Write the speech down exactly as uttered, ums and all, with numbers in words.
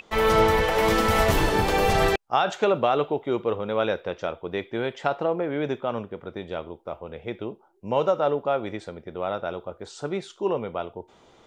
आजकल बालकों के ऊपर होने वाले अत्याचार को देखते हुए छात्राओं में विविध कानून के प्रति जागरूकता होने हेतु मौदा तालुका विधि समिति द्वारा तालुका के सभी स्कूलों में बालकों